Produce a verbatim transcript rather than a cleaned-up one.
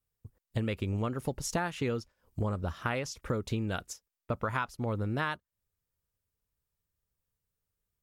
and making wonderful pistachios one of the highest protein nuts. But perhaps more than that,